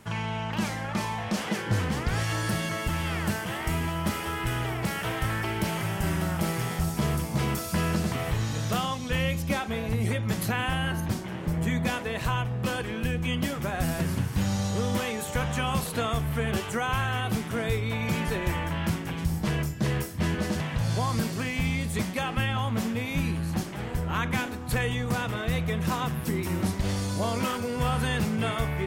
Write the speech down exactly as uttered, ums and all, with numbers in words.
Long legs got me hypnotized. You got that hot-blooded look in your eyes. The way you strut your stuff really drives me crazy. Woman, please, you got me on my knees. I got to tell you how my aching heart feels. One look wasn't enough, you